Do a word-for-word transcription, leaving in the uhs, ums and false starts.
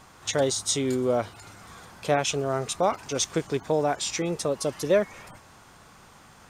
tries to uh, cache in the wrong spot, just quickly pull that string till it's up to there.